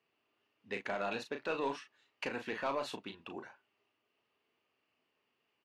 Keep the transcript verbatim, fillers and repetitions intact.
de cara al espectador que reflejaba su pintura.